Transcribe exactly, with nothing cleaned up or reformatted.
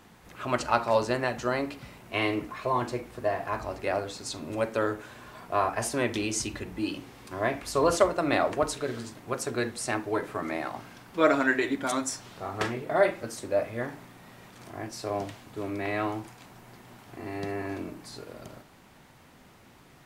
how much alcohol is in that drink and how long it takes for that alcohol to get out of their system, what their uh, estimated B A C could be. All right, so let's start with a male. What's a good what's a good sample weight for a male? About one hundred eighty pounds. About one hundred eighty. All right, let's do that here. All right, so do a male and uh,